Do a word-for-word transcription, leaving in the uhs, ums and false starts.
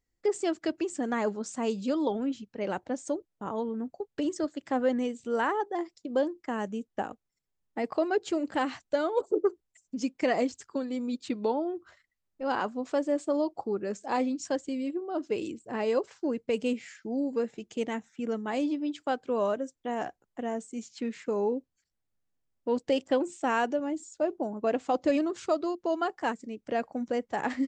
Porque assim, eu fico pensando, ah, eu vou sair de longe pra ir lá pra São Paulo. Não compensa eu ficar vendo eles lá da arquibancada e tal. Aí, como eu tinha um cartão de crédito com limite bom, eu, ah, vou fazer essa loucura. A gente só se vive uma vez. Aí eu fui, peguei chuva, fiquei na fila mais de vinte e quatro horas pra, pra assistir o show. Voltei cansada, mas foi bom. Agora falta eu ir no show do Paul McCartney pra completar.